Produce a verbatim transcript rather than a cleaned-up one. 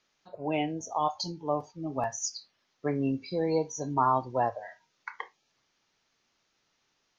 Winds often blow from the west, bringing periods of mild weather.